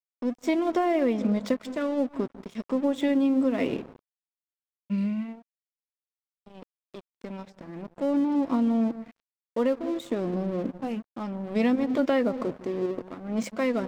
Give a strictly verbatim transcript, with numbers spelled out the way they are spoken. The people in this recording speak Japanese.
うちの代よりめちゃくちゃ多くってひゃくごじゅうにんぐらいへえ行ってましたね。向こうのあのオレゴン州の、はい、あのウィラメット大学っていうあの西海岸